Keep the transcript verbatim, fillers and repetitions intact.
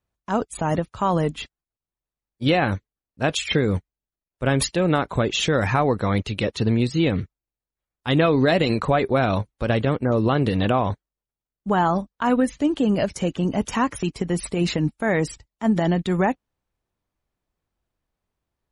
outside of college. Yeah, that's true. But I'm still not quite sure how we're going to get to the museum. I know Reading quite well, but I don't know London at all. Well, I was thinking of taking a taxi to the station first, and then a direct